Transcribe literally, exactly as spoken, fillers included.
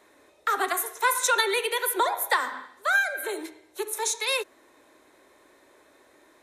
Aber das ist fast schon ein legendäres Monster. Wahnsinn! Jetzt verstehe ich.